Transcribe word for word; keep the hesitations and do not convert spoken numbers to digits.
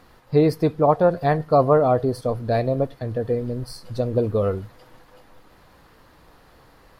He is the plotter and cover artist of Dynamite Entertainment's Jungle Girl.